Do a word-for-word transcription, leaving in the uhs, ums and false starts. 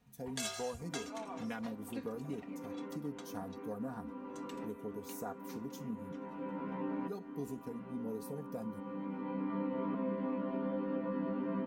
ترین واحد نمک‌زدایی ترکیب چندگانه هم رکوردش ثبت شده چی میگیم؟ یا بزرگترین بیمارستان دندان.